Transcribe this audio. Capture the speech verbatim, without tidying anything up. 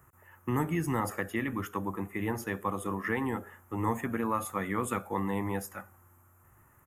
Многие из нас хотели бы, чтобы Конференция по разоружению вновь обрела свое законное место.